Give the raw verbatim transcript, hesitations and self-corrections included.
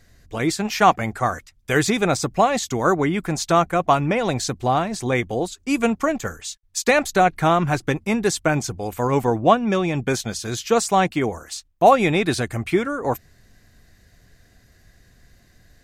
place and shopping cart. There's even a supply store where you can stock up on mailing supplies, labels, even printers. Stamps dot com has been indispensable for over one million businesses just like yours. All you need is a computer or